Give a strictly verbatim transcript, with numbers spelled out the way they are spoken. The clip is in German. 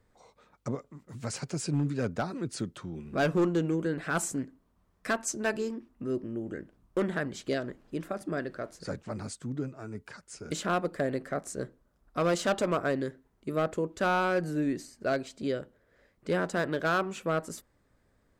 Aber was hat das denn nun wieder damit zu tun? Weil Hunde Nudeln hassen. Katzen dagegen mögen Nudeln. Unheimlich gerne. Jedenfalls meine Katze. Seit wann hast du denn eine Katze? Ich habe keine Katze. Aber ich hatte mal eine. Die war total süß, sag ich dir. Der hatte halt ein rabenschwarzes